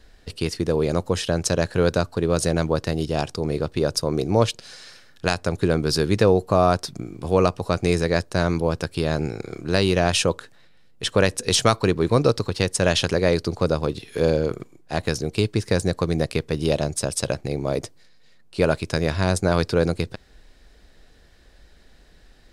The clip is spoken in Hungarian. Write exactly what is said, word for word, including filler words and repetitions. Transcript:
Egy-két videó ilyen okos rendszerekről, de akkoriban azért nem volt ennyi gyártó még a piacon, mint most. Láttam különböző videókat, honlapokat nézegettem, voltak ilyen leírások, és, akkor egy, és már akkoriban úgy gondoltuk, hogy egyszer esetleg eljutunk oda, hogy ö, elkezdünk építkezni, akkor mindenképp egy ilyen rendszert szeretnénk majd kialakítani a háznál, hogy tulajdonképpen